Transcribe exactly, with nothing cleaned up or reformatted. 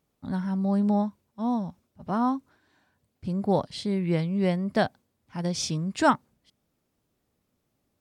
让他摸一摸。哦，宝宝，苹果是圆圆的，它的形状